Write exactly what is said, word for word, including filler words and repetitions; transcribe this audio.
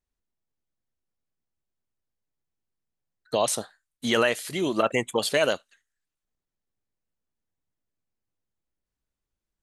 Nossa. E ela é frio? Lá tem atmosfera?